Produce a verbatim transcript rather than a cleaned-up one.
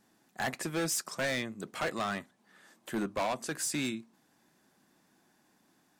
Activists claim the pipeline through the Baltic Sea